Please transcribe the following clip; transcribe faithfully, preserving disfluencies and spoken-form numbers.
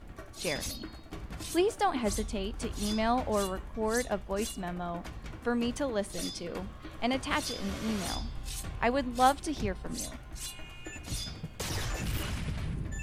Jeremy. Please don't hesitate to email or record a voice memo for me to listen to and attach it in the email. I would love to hear from you.